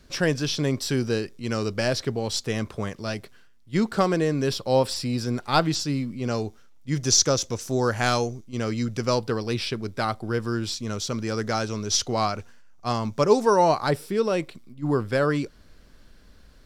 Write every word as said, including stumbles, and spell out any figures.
transitioning to the, you know, the basketball standpoint, like you coming in this off season, obviously, you know, you've discussed before how, you know, you developed a relationship with Doc Rivers, you know, some of the other guys on this squad. Um, but overall, I feel like you were very